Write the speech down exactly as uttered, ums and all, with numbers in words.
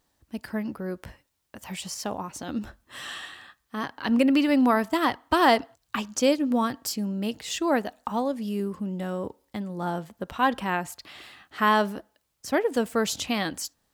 my current group, they're just so awesome. Uh, I'm going to be doing more of that, but I did want to make sure that all of you who know and love the podcast have sort of the first chance